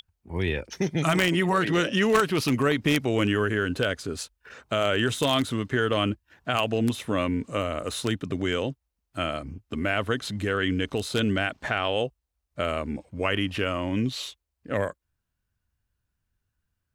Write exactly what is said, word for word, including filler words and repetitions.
Oh yeah. I mean, you worked with you worked with some great people when you were here in Texas. Uh, your songs have appeared on albums from uh, Asleep at the Wheel, um, the Mavericks, Gary Nicholson, Matt Powell, um, Whitey Jones, or